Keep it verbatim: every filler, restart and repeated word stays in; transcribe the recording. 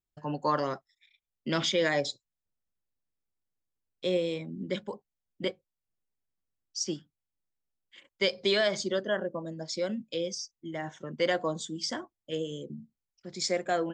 como Córdoba, no llega a eso. Eh, después, de, sí, te, te iba a decir otra recomendación, es la frontera con Suiza. Eh, yo estoy cerca de